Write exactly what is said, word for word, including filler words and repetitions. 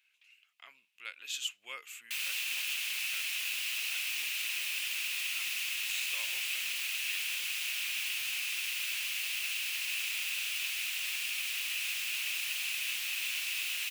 And like, let's just work through as much as we can and grow together and start off as weirdos.